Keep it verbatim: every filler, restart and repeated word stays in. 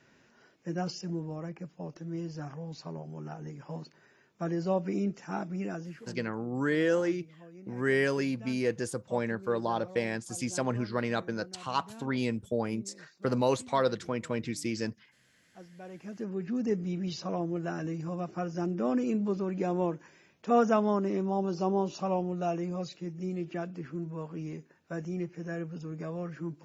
به دست مبارک فاطمه زهرا سلام الله علیها و لذا به این تعبیر از ایشون. It's going to really, really be a disappointer for a lot of fans to see someone who's running up in the top three in points for the most part of the twenty twenty-two season. از برکت وجود بیبی سلام الله علیها و فرزندان این بزرگوار تا زمان امام زمان سلام الله علیه است که دین جدشون باقیه و دین پدر بزرگوارشون